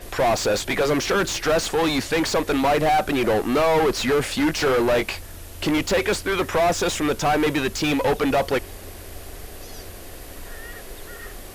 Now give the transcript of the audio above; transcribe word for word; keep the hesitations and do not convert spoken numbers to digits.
process, because I'm sure it's stressful. You think something might happen, you don't know, it's your future. Like, can you take us through the process from the time maybe the team opened up like